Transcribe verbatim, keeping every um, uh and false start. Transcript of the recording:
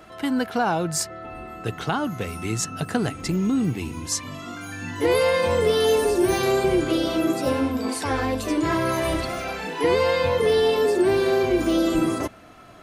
in the clouds, the cloud babies are collecting moonbeams. Moonbeams, moonbeams in the sky tonight. Moonbeams.